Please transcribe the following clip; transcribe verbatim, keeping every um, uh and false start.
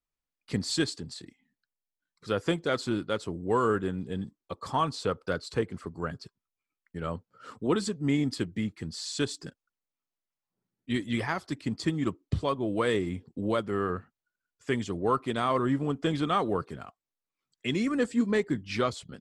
consistency, because I think that's a that's a word and, and a concept that's taken for granted. You know, what does it mean to be consistent? You you have to continue to plug away whether things are working out or even when things are not working out. And even if you make adjustment,